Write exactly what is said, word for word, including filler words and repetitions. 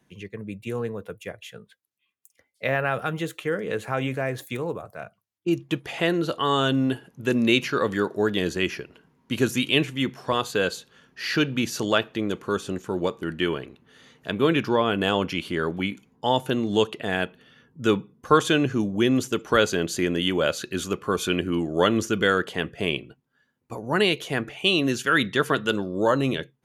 you're going to be dealing with objections. And I, I'm just curious how you guys feel about that. It depends on the nature of your organization, because the interview process should be selecting the person for what they're doing. I'm going to draw an analogy here. We often look at the person who wins the presidency in the U S is the person who runs the bearer campaign. But running a campaign is very different than running a